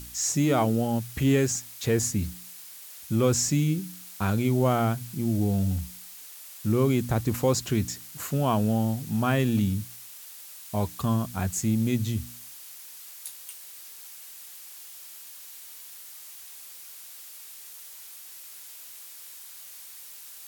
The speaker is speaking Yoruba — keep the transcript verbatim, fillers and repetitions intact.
sí àwọn Piers Chelsea lọ sí àríwá ìwọ̀-oòrùn lórí thirty-fourth Street fún àwọn máìlì ọ̀kan àti méjì.